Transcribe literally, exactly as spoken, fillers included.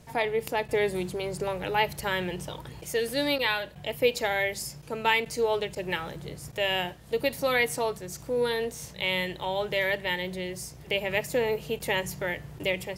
Graphite reflectors, which means longer lifetime, and so on. So zooming out, F H Rs combine two older technologies. The liquid fluoride salts as coolant and all their advantages. They have extra heat transport. They're trans